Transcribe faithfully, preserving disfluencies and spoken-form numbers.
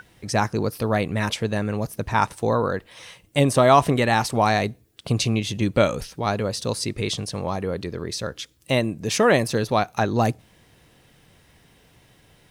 exactly what's the right match for them and what's the path forward. And so I often get asked why I continue to do both. Why do I still see patients and why do I do the research? And the short answer is why I like